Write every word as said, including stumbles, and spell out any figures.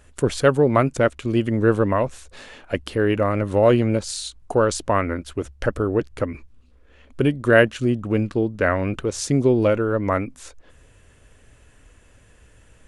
For several months after leaving Rivermouth, I carried on a voluminous correspondence with Pepper Whitcomb, but it gradually dwindled down to a single letter a month.